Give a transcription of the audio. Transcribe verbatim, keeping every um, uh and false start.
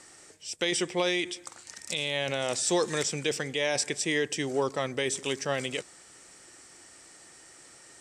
spacer plate and an assortment of some different gaskets here to work on basically trying to get